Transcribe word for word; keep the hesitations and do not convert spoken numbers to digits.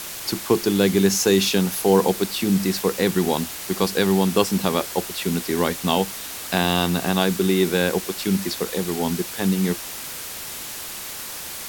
to put the legalization for opportunities for everyone, because everyone doesn't have an opportunity right now, and and I believe uh, opportunities for everyone, depending your